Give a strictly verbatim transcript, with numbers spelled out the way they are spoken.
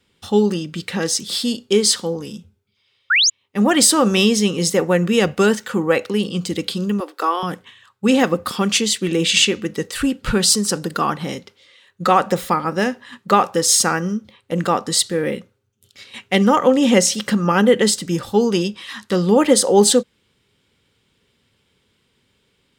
holy because He is holy. And what is so amazing is that when we are birthed correctly into the kingdom of God, we have a conscious relationship with the three persons of the Godhead: God the Father, God the Son, and God the Spirit. And not only has He commanded us to be holy, the Lord has also